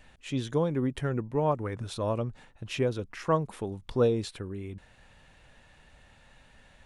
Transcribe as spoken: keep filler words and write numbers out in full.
She's going to return to Broadway this autumn, and she has a trunk full of plays to read.